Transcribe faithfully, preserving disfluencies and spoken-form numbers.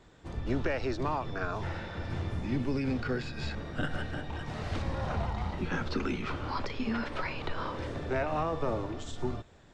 You bear his mark now. You believe in curses. You have to leave. What are you afraid of? There are those who